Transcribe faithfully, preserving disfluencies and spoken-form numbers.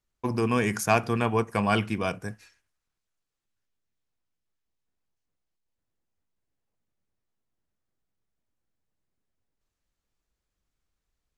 लोग दोनों एक साथ होना बहुत कमाल की बात है।